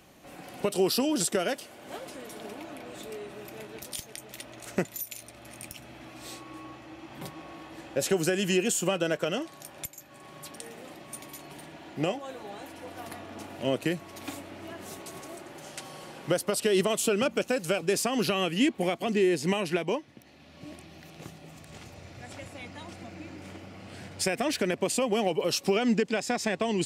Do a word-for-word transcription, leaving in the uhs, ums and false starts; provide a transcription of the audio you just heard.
Pas trop chaud, c'est correct? Non, c'est chaud. Est-ce que vous allez virer souvent à Donnacona? Euh, non. Non? Pas loin, OK. Ben, c'est parce qu'éventuellement, peut-être vers décembre, janvier, pour apprendre des images là-bas. Parce que Saint-Anne, c'est pas pire. Saint-Anne, je connais pas ça. Oui, on, je pourrais me déplacer à Saint-Anne aussi.